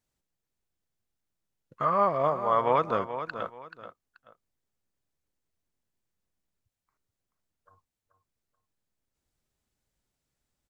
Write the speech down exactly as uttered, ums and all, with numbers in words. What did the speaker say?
اه اه ما بقول لك.